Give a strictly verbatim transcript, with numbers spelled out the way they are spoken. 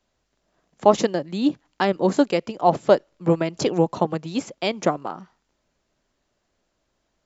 fortunately I am also getting offered romantic comedies and drama